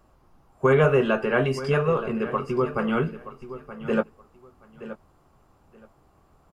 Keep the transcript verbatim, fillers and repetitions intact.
Juega de lateral izquierdo en Deportivo Español de la